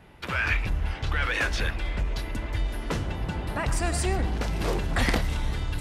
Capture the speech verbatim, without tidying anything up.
Back. Grab a headset. Back so soon?